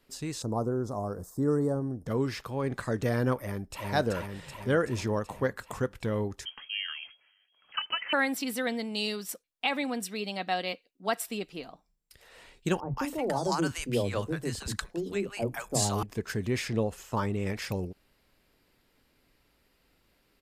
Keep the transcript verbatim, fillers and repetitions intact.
See, some others are Ethereum, Dogecoin, Cardano, and Tether. And, and, and, there is your quick crypto. Currencies are in the news. Everyone's reading about it. What's the appeal? You know, I think, I think a lot, a lot of the appeal, appeal that this is completely outside, outside the traditional financial